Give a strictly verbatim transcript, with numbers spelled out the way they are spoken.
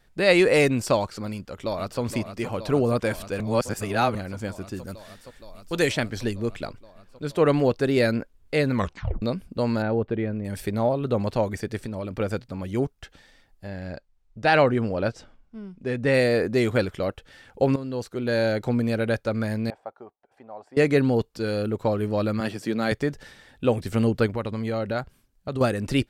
Det är ju en sak som man inte har klarat, som City har trådat efter Moses i här den senaste tiden. Och det är Champions League-bucklan. Nu står de återigen en match. De är återigen i en final. De har tagit sig till finalen på det sättet de har gjort. Eh, där har du ju målet. Mm. Det, det, det är ju självklart. Om de då skulle kombinera detta med en F A Cup-finalseger mot eh, lokalrivalen Manchester United, långt ifrån otänkbart att de gör det, ja, då är det en tripp.